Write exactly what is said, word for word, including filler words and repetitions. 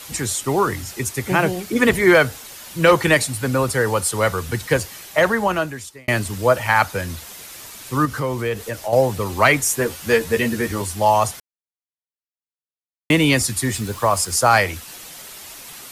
interest stories. It's to kind mm-hmm. of, even if you have no connection to the military whatsoever, because everyone understands what happened through COVID and all of the rights that, that, that individuals lost, many institutions across society.